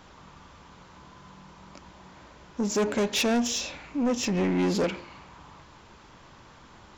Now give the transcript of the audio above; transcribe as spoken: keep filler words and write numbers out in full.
закачать на телевизор